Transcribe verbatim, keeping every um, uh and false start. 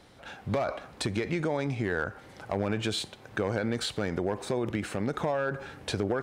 But to get you going here, I want to just go ahead and explain. The workflow would be from the card to the work